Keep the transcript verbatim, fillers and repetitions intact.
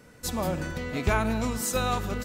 Smarty, he got himself a